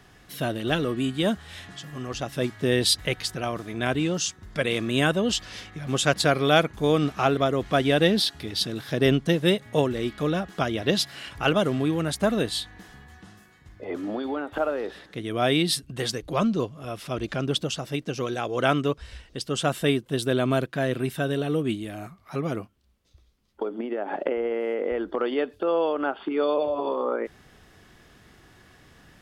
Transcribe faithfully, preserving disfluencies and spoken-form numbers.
de la Lobilla, son unos aceites extraordinarios, premiados, y vamos a charlar con Álvaro Pallares, que es el gerente de Oleícola Pallares. Álvaro, muy buenas tardes. Eh, muy buenas tardes. ¿Que lleváis desde cuándo uh, fabricando estos aceites o elaborando estos aceites de la marca Irriza de la Lobilla, Álvaro? Pues mira, eh, el proyecto nació